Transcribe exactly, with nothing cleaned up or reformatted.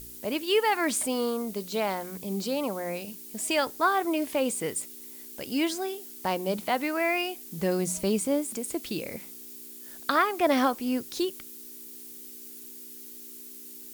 But if you've ever seen the gym in January, you'll see a lot of new faces. But usually, by mid-February, those faces disappear. I'm gonna help you keep